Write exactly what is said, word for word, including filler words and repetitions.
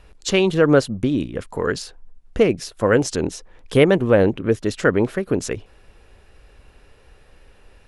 Change there must be, of course. Pigs, for instance, came and went with disturbing frequency.